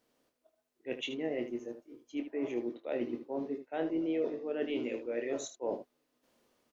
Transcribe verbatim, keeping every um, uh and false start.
Gacinya yagize ati “Ikipe ije gutwara igikombe kandi niyo ihora ari intego ya Rayon Sports